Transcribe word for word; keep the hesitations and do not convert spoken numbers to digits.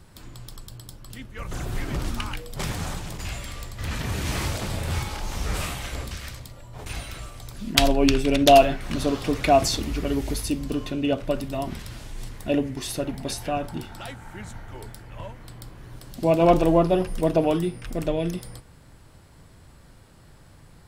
Keep your spirit high. No, lo voglio surrendare. Mi sono rotto il cazzo di giocare con questi brutti handicappati down. E l'ho bustati bastardi. Guarda, guardalo, guardalo. Guarda Volli, guarda Volli.